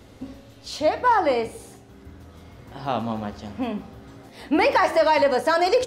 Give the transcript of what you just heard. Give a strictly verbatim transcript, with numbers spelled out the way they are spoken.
Չէ բալես։ Հա, մամաճան։ Մենք այստեղ այլևս անելիք